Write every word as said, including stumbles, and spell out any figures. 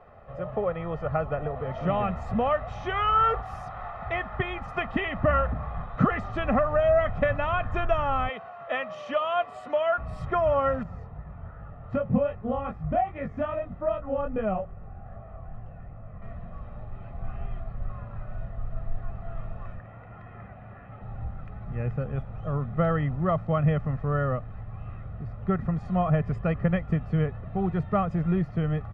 It's important he also has that little bit of Sean Smart shoots! It beats the keeper. Christian Herrera cannot deny, and Sean Smart scores to put Las Vegas out in front one nil. Yeah, it's a, it's a very rough one here from Ferreira. It's good from Smart here to stay connected to it. The ball just bounces loose to him. It